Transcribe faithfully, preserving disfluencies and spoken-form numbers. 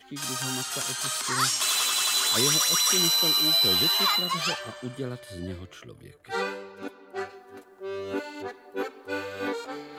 Když ho matka opustila a jeho otci nastal úkol vypitlat ho a udělat z něho člověka.